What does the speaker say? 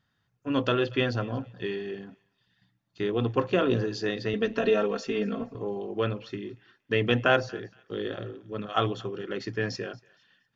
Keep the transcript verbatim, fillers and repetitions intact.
Uno tal vez piensa, ¿no? Eh, que, bueno, ¿por qué alguien se, se- se inventaría algo así, ¿no? O, bueno, si de inventarse, fue, bueno, algo sobre la existencia